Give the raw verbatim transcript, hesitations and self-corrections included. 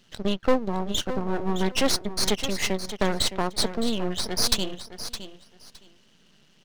Legal norms for religious institutions that responsibly use this team.